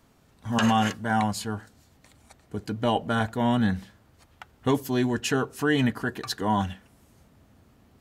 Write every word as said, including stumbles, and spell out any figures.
harmonic balancer. Put the belt back on and hopefully we're chirp free and the cricket's gone.